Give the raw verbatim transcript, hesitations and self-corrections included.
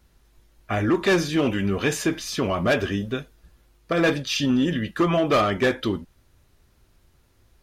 À l'occasion d'une réception à Madrid, Pallavicini lui commanda un gâteau.